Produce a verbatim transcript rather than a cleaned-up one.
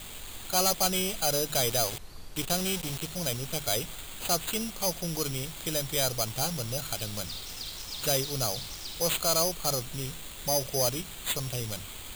कालापानी आरो गाइडआव बिथांनि दिन्थिफुंनायनि थाखाय साबसिन फावखुंगुरनि फिल्मफेयार बान्था मोननो हादोंमोन, जाय उनाव अस्कारआव भारतनि मावख'आरि थिसनथायमोन।